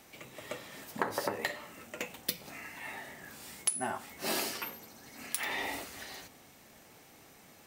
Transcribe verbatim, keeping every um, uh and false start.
Let's see. Now,